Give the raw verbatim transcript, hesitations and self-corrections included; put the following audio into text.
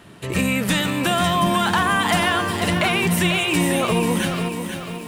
Even though I am an eighteen year old